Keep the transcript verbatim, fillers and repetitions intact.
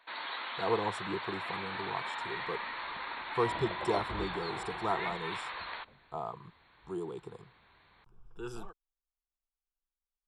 That would also be a pretty fun one to watch too, but first pick definitely goes to Flatliners, um, Reawakening. This is